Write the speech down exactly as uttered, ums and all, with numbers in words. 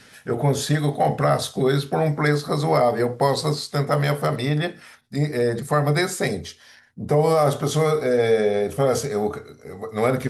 Eu consigo comprar as coisas por um preço razoável. Eu posso sustentar minha família de, eh, de forma decente. Então, as pessoas eh, falam assim, eu- eu- no ano que